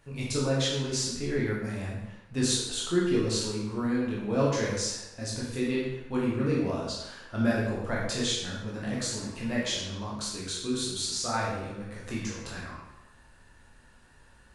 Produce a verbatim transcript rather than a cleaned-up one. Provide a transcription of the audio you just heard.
intellectually superior man, this scrupulously groomed and well-dressed as befitted what he really was, a medical practitioner with an excellent connection amongst the exclusive society of a cathedral town.